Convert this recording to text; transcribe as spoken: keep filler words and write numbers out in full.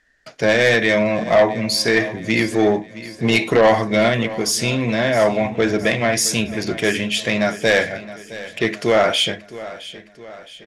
bactéria, um, algum ser vivo micro-orgânico, assim, né? Alguma coisa bem mais simples do que a gente tem na Terra. O que que tu acha?